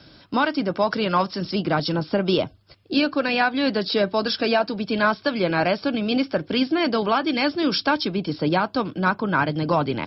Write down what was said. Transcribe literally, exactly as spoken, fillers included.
morati da pokrije novcem svih građana Srbije. Iako najavljuje da će podrška JAT-u biti nastavljena, resorni ministar priznaje da u vladi ne znaju šta će biti sa JAT-om nakon naredne godine.